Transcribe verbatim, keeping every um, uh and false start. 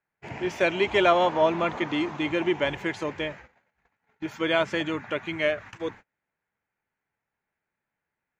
इस सैलरी के अलावा वॉलमार्ट के दी, दीगर भी बेनिफिट्स होते हैं, जिस वजह से जो ट्रकिंग है वो